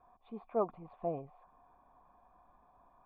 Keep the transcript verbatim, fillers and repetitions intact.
She stroked his face.